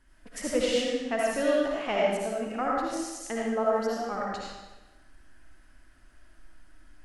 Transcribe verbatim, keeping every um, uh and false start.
exhibition has filled the heads of the artists and lovers of art.